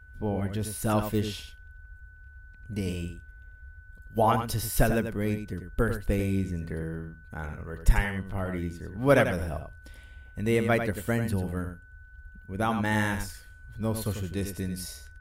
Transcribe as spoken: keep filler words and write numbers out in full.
or just selfish. They want to celebrate their birthdays and their I don't know, retirement parties or whatever the hell. And they invite their friends over without masks, no social distance,